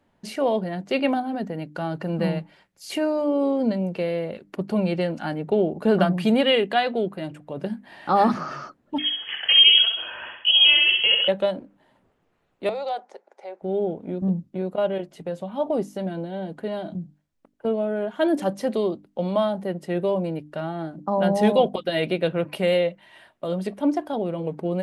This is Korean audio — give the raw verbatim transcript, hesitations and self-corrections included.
쉬워. 그냥 찌기만 하면 되니까. 근데 어, 치우는 게 보통 일은 아니고, 그래서 난 어, 비닐을 깔고 그냥 줬거든. 어, 약간 여유가 되- 되고 육, 응, 육아를 집에서 하고 있으면은 그냥 응. 그걸 하는 자체도 엄마한테는 즐거움이니까 난 어, 즐거웠거든. 아기가 그렇게 막 음식 탐색하고 이런 걸 보는